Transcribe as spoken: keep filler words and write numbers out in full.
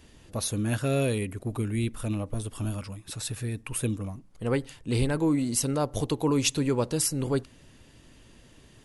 passe maire et du coup que lui prenne la place de premier adjoint. Ça s'est fait tout simplement. Baina bai, lehenago izan da protokolo istoio batez, norbait